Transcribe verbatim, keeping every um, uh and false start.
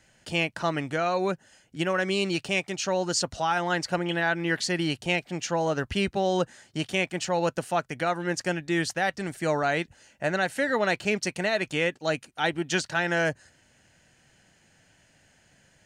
can't come and go. You know what I mean? You can't control the supply lines coming in and out of New York City. You can't control other people. You can't control what the fuck the government's going to do. So that didn't feel right. And then I figured when I came to Connecticut, like, I would just kind of